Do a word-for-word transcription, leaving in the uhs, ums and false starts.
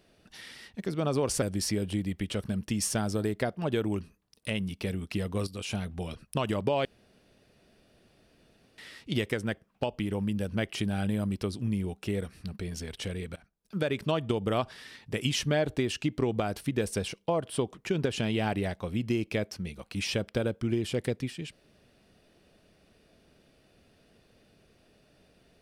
Eközben az ország viszi a gé dé pé csak nem tíz százalékát, magyarul ennyi kerül ki a gazdaságból. Nagy a baj. Igyekeznek papíron mindent megcsinálni, amit az Unió kér a pénzért cserébe. Verik nagy dobra, de ismert és kipróbált fideszes arcok csöndesen járják a vidéket, még a kisebb településeket is, és